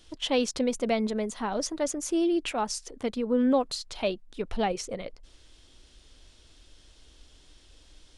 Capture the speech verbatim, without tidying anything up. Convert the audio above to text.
chase to Mister Benjamin's house, and I sincerely trust that you will not take your place in it.